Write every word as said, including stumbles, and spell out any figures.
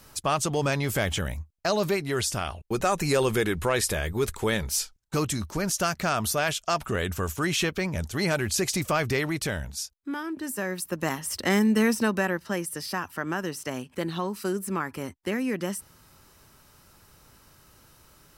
Responsible manufacturing. Elevate your style without the elevated price tag with Quince. Go to quince.com slash upgrade for free shipping and three sixty-five day returns. Mom deserves the best, and there's no better place to shop for Mother's Day than Whole Foods Market. They're your destination.